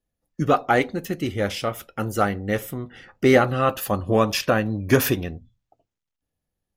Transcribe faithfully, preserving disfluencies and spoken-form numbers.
übereignete die Herrschaft an seinen Neffen Bernhard von Hornstein-Göffingen.